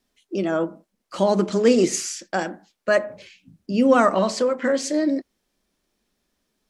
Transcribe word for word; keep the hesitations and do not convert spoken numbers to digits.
you know, call the police. Uh, but you are also a person.